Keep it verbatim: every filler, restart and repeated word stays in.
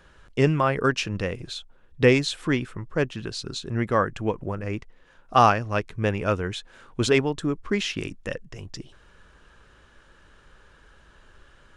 In my urchin days, days free from prejudices in regard to what one ate, I, like many others, was able to appreciate that dainty.